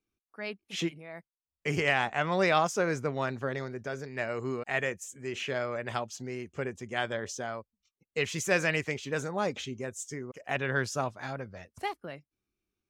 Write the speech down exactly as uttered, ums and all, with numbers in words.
Great to she, be here. Yeah, Emily also is the one, for anyone that doesn't know, who edits the show and helps me put it together. So if she says anything she doesn't like, she gets to edit herself out of it. Exactly.